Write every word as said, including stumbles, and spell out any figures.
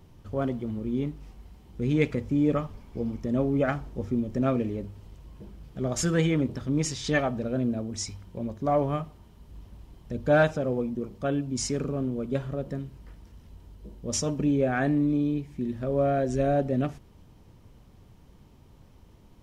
إخوان الجمهوريين فهي كثيرة ومتنوعة وفي متناول اليد. القصيدة هي من تخميس الشيخ عبد الغني النابلسي، ومطلعها: تكاثر وجد القلب سرا وجهرة، وصبري عني في الهوى زاد نفر.